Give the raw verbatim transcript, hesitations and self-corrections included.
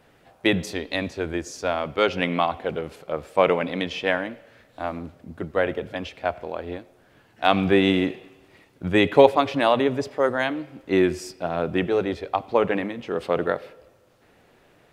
bid to enter this uh, burgeoning market of, of photo and image sharing. Um, good way to get venture capital, I hear. Um, the, the core functionality of this program is uh, the ability to upload an image or a photograph,